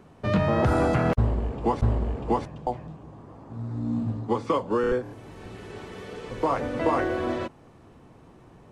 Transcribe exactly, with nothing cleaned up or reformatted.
What's, what's, what's up, Red? Bye, bye.